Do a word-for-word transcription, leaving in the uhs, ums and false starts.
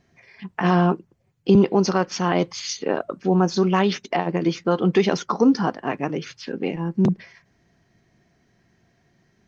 Äh, in unserer Zeit, äh, wo man so leicht ärgerlich wird und durchaus Grund hat, ärgerlich zu werden